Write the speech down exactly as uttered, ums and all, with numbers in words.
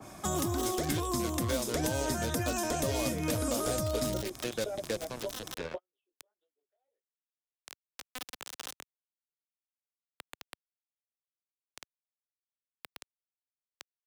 Le gouvernement mettra du temps à faire paraître l'unité d'application nécessaire.